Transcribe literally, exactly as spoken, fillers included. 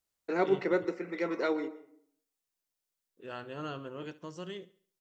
ارهاب إيه والكباب ده فيلم جامد قوي. يعني أنا من وجهة نظري